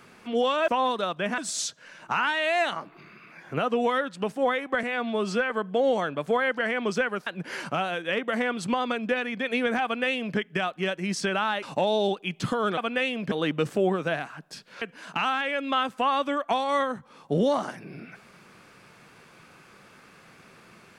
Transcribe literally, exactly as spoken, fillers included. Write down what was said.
what thought of. They have, I am. In other words, before Abraham was ever born, before Abraham was ever, uh, Abraham's mom and daddy didn't even have a name picked out yet. He said, I, oh, eternal, have a name before that. I and my Father are one.